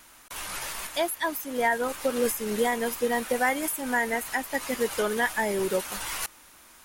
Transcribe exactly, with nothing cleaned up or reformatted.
Es auxiliado por los indianos durante varias semanas hasta que retorna a Europa.